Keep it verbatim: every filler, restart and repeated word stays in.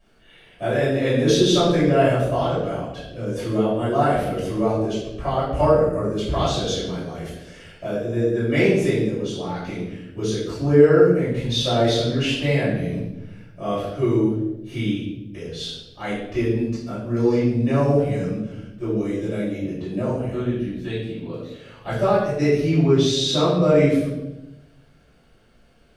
And, and, and this is something that I have thought about uh, throughout my life, or throughout this pro part or this process in my life. Uh, the, the main thing that was lacking was a clear and concise understanding of who he is. I didn't really know him the way that I needed to know him. Who did you think he was? I thought that he was somebody